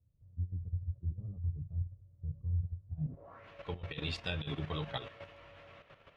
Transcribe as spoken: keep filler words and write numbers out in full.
Mientras estudiaba en la facultad, tocó ragtime como pianista en el grupo local.